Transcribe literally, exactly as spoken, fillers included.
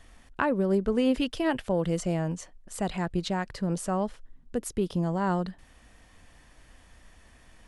"I really believe he can't fold his hands," said Happy Jack to himself, but speaking aloud.